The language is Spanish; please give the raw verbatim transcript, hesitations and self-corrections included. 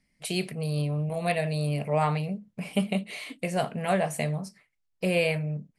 chip, ni un número, ni roaming. Eso no lo hacemos. Eh,